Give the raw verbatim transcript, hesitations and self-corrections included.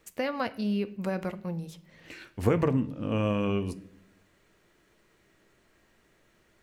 Система і Веберн у ній. Веберн... Е...